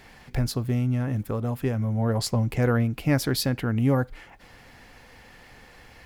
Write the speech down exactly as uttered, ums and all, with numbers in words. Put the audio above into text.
Pennsylvania, and Philadelphia, and Memorial Sloan Kettering Cancer Center in New York.